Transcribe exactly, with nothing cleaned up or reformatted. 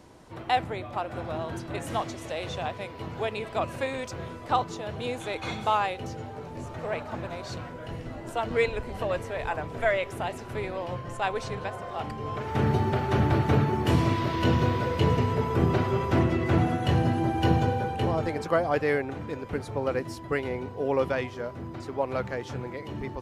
Every part of the world, it's not just Asia. I think when you've got food, culture, music combined, it's a great combination. So I'm really looking forward to it, and I'm very excited for you all. So I wish you the best of luck. I think it's a great idea in, in the principle that it's bringing all of Asia to one location and getting people